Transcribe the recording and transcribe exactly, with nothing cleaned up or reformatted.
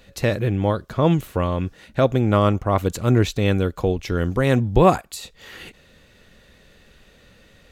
Ted and Mark come from, helping nonprofits understand their culture and brand. But